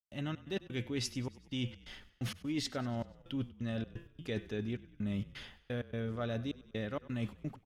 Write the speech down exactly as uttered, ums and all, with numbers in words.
e non è detto che questi voti confluiscano tutti nel ticket di Romney, eh, vale a dire che Romney comunque